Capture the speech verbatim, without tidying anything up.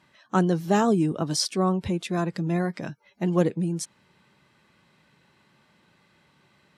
on the value of a strong, patriotic America and what it means.